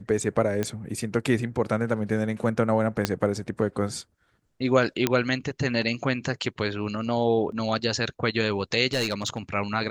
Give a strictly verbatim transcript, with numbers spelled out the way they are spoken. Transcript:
P C para eso. Y siento que es importante también tener en cuenta una buena P C para ese tipo de cosas. Igual, igualmente tener en cuenta que pues uno no, no vaya a ser cuello de botella, digamos, comprar una